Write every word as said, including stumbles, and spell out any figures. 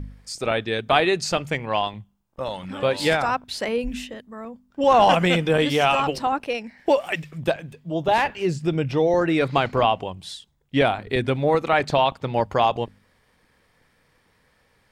that I did, but I did something wrong. Oh no! But yeah, stop saying shit, bro. Well, I mean, uh, yeah. Stop well, talking. Well, I, that, well, that is the majority of my problems. Yeah, it, the more that I talk, the more problem.